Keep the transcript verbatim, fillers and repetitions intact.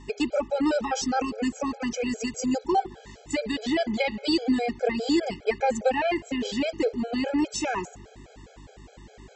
який пропонує ваш Народний фронт на чолі з Яценюком, це бюджет для бідної країни, яка збирається жити у мирний час.